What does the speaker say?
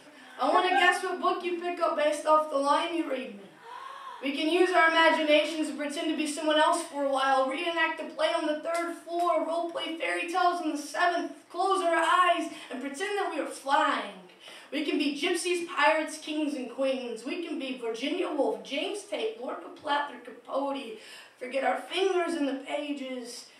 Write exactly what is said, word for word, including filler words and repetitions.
I want to guess what book you pick up based off the line you read me. We can use our imaginations and pretend to be someone else for a while, reenact a play on the third floor, role-play fairy tales on the seventh, close our eyes, and pretend that we are flying. We can be gypsies, pirates, kings, and queens. We can be Virginia Woolf, James Tate, Lorca Platt, or Capote. Forget our fingers in the pages.